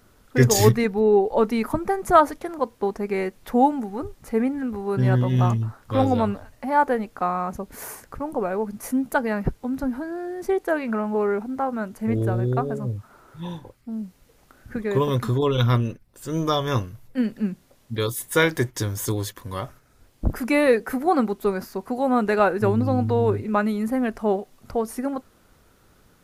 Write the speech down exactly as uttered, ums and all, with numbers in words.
그리고 그치? 어디 뭐 어디 컨텐츠화 시키는 것도 되게 좋은 부분, 재밌는 부분이라던가 음, 그런 것만 맞아. 해야 되니까. 그래서 그런 거 말고 진짜 그냥 엄청 현실적인 그런 거를 한다면 재밌지 않을까? 그래서 오. 음, 그게 그러면 조금 그거를 한 쓴다면 응, 응. 몇 살 때쯤 쓰고 싶은 거야? 그게 그거는 못 정했어. 그거는 내가 이제 어느 정도 음, 많이 인생을 더 더 지금부터